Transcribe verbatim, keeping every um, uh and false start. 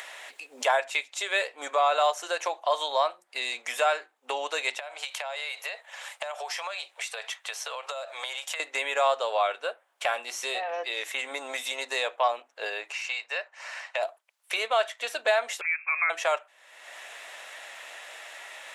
gerçekçi ve mübalağası da çok az olan e, güzel doğuda geçen bir hikayeydi. Yani hoşuma gitmişti açıkçası. Orada Melike Demirağ da vardı. Kendisi evet. e, filmin müziğini de yapan e, kişiydi. Yani, filmi açıkçası beğenmiştim. Şart